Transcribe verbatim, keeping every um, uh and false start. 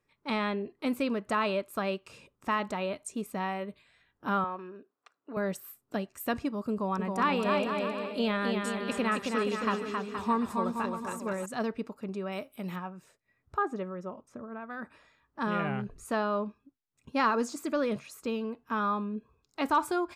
And and same with diets, like fad diets, he said, um, where like some people can go on a diet, on a diet and, and it can actually, it can actually have, have harmful effects, effects, whereas other people can do it and have positive results or whatever. Um, yeah. So, yeah, it was just really interesting. Um, it's also,